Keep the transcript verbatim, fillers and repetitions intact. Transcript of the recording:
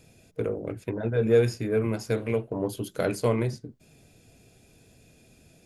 pero al final del día decidieron hacerlo como sus calzones.